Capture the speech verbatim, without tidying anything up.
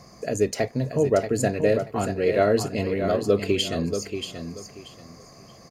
as a technical, as a technical representative, representative on radars, on radars in remote locations. locations.